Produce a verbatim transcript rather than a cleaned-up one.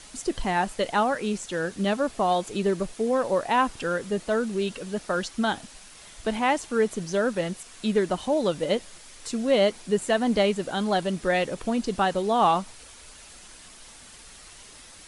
comes to pass that our Easter never falls either before or after the third week of the first month, but has for its observance either the whole of it, to wit, the seven days of unleavened bread appointed by the law,